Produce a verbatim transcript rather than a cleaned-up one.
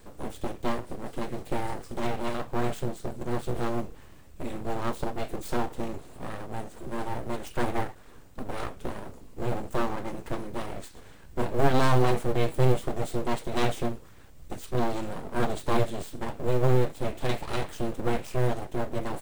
I've stepped back and we're taking care of the day-to-day operations of the nursing home, and we'll also be consulting uh, with, with our administrator about uh, moving forward in the coming days. But we're a long way from being finished with this investigation. It's really in the early stages, but we wanted to take action to make sure that there would be no